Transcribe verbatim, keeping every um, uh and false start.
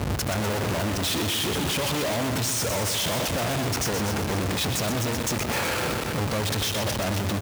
die Bangalore-Land ist, ist schon ein bisschen anders als Stadtbern, das sieht man in der politischen Zusammensetzung. Und da ist das Stadtbern